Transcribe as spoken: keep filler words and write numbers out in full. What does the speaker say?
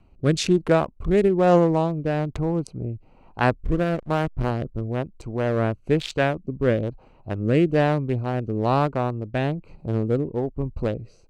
When she got pretty well along down towards me, I put out my pipe and went to where I fished out the bread, and lay down behind a log on the bank in a little open place.